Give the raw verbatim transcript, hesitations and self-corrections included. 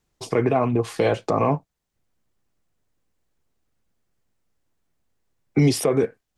nostra grande offerta, no? Mi state,